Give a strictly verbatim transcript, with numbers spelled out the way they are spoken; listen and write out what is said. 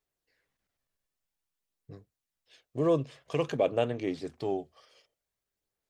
음. 물론 그렇게 만나는 게 이제 또